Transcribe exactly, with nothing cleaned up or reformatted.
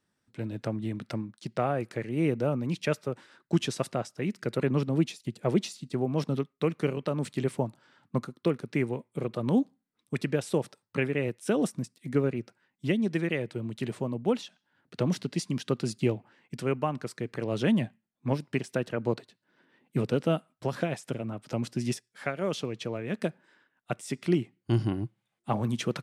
Блин, и там где-нибудь там Китай, Корея, да, на них часто куча софта стоит, который нужно вычистить, а вычистить его можно только рутанув телефон. Но как только ты его рутанул, у тебя софт проверяет целостность и говорит: я не доверяю твоему телефону больше, потому что ты с ним что-то сделал, и твое банковское приложение может перестать работать. И вот это плохая сторона, потому что здесь хорошего человека отсекли, угу. а он ничего такого